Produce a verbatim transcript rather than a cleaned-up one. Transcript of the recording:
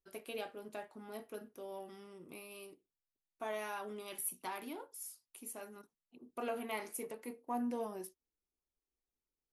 te quería preguntar cómo de pronto mm, eh, para universitarios, quizás no. Por lo general, siento que cuando es